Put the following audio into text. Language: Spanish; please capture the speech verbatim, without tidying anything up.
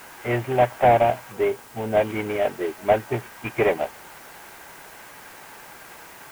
es la cara de una línea de esmaltes y cremas.